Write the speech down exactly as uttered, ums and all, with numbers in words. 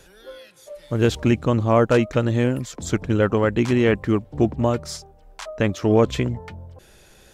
Now just click on heart icon here, so it will automatically add your bookmarks. Thanks for watching.